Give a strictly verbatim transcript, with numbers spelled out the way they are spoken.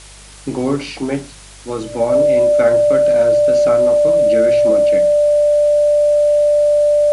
Goldschmidt was born in Frankfurt as the son of a Jewish merchant.